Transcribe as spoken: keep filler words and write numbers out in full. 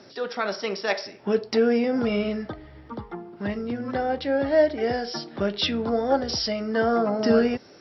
Still trying to sing sexy. What do you mean when you nod your head yes, but you wanna say no? Do you?